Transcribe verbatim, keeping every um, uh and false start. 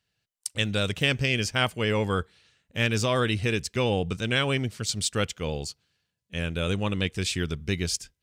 And uh, the campaign is halfway over and has already hit its goal, but they're now aiming for some stretch goals. And uh, they want to make this year the biggest